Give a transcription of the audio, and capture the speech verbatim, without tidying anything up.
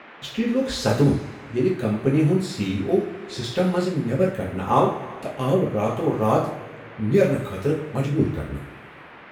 स्टीलुक صدمہٕ ییٚلہ کمپنی ہُند سی ای او سسٹم منٛزٕ نیبر کڑنہٕ آو تہٕ آو راتو رات نیرنہٕ خٲطرٕ مجبور کرنہٕ۔